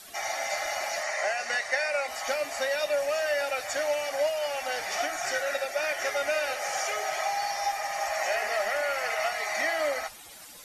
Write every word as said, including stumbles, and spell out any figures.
And McAdams comes the other way on a two-on-one and shoots it into the back of the net.